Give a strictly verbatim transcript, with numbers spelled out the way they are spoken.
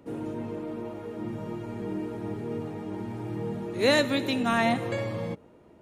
Everything I am